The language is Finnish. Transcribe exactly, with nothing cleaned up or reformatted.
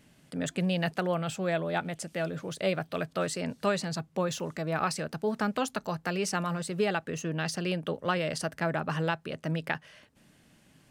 myöskin niin, että luonnonsuojelu ja metsäteollisuus eivät ole toisiin, toisensa poissulkevia asioita. Puhutaan tuosta kohta lisää. Mä haluaisin vielä pysyä näissä lintulajeissa, että käydään vähän läpi, että mikä,